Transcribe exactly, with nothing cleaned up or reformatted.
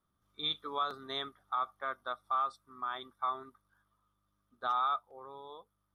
It was named after the first mine found, the Oro.